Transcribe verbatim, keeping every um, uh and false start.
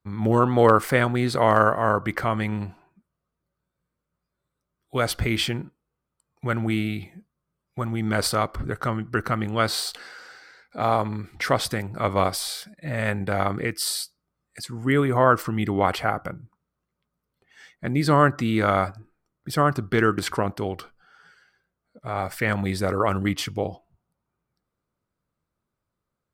more and more families are are becoming less patient when we when we mess up. They're coming, becoming less um, trusting of us, and um, it's it's really hard for me to watch happen. And these aren't the uh, these aren't the bitter, disgruntled uh, families that are unreachable.